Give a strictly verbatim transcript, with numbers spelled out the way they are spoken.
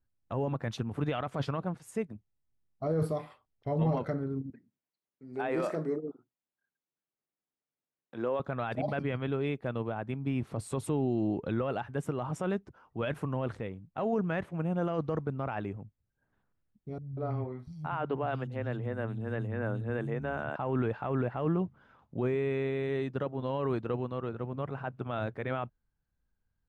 هو ما كانش المفروض يعرفها عشان هو كان في السجن. ايوه صح، فهم هما كان ال- الانجليز ايوه، كان بيقولوا. اللي هو كانوا قاعدين بقى صح. بيعملوا ايه، كانوا قاعدين بيفصصوا اللي هو الاحداث اللي حصلت، وعرفوا ان هو الخاين. اول ما عرفوا من هنا لقوا ضرب النار عليهم. يا لهوي. قعدوا بقى من هنا لهنا، من هنا لهنا، من هنا لهنا، حاولوا يحاولوا يحاولوا، ويضربوا نار ويضربوا نار ويضربوا نار لحد ما كريم عبد